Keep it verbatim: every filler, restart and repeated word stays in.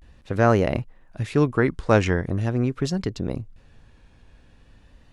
Chevalier, I feel great pleasure in having you presented to me.